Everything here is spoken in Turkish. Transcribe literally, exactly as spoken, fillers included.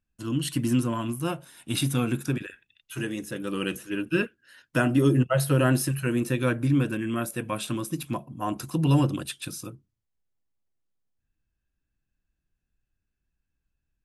Ki bizim zamanımızda eşit ağırlıkta bile türev integral öğretilirdi. Ben bir üniversite öğrencisinin türev integral bilmeden üniversiteye başlamasını hiç ma- mantıklı bulamadım açıkçası.